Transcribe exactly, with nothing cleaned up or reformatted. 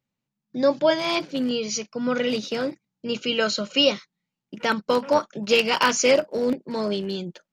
No puede definirse como religión ni filosofía, y tampoco llega a ser un movimiento.